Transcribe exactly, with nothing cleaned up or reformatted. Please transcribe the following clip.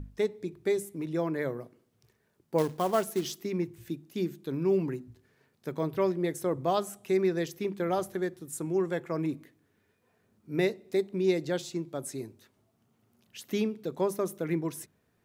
tetë pikë pesë milion euro. Por pavarësisht shtimit fiktiv të numrit të kontrollit mjekësor bazë, kemi dhe shtim të rasteve të sëmurëve kronik me tetë mijë e gjashtëqind pacientë. Shtim të kostos të rimbursimit.